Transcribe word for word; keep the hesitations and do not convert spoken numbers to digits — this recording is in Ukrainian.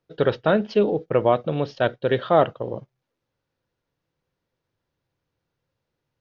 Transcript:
електростанції у приватному секторі Харкова.